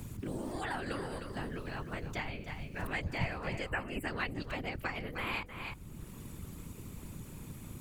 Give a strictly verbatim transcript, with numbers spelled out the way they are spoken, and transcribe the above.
รู้เรารู้เรารู้เรามั่นใจเรามั่นใจว่าจะต้องมีสักวันที่ไปได้ไปแน่